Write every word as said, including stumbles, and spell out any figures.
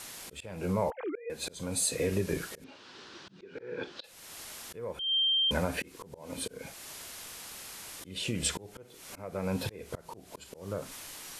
Då kände du magen sig som en säl i buken. Gröt. Det var för han fick på barnens ö. I kylskåpet hade han en trepack kokosbollar